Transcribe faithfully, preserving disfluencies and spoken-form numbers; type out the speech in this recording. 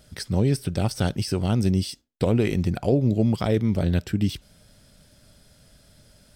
nichts Neues. Du darfst da halt nicht so wahnsinnig dolle in den Augen rumreiben, weil natürlich